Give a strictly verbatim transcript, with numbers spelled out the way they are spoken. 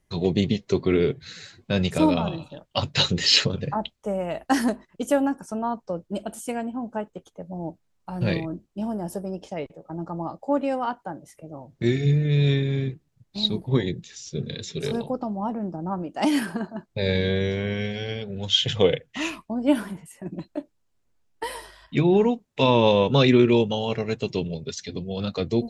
こうビビッとくる何かそうなんでがすよ。あったんでしょうね。あって、一応なんかその後に私が日本帰ってきても、あはい。の日本に遊びに来たりとか、なんかまあ交流はあったんですけど、ええ、すえ、ごいですね、それは。そういうこともあるんだなみたいな。 ええ、面白い。面白いですよね。ヨーロッパ、まあいろいろ回られたと思うんですけども、なんかど